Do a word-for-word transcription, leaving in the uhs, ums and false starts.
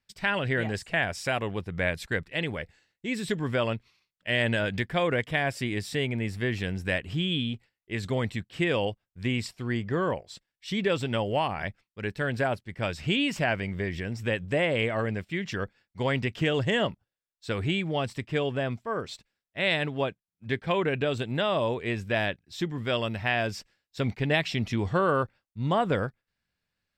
talent here yes. in this cast, saddled with a bad script. Anyway, he's a supervillain, and uh, Dakota, Cassie, is seeing in these visions that he is going to kill these three girls. She doesn't know why, but it turns out it's because he's having visions that they are in the future going to kill him. So he wants to kill them first. And what Dakota doesn't know is that supervillain has some connection to her mother,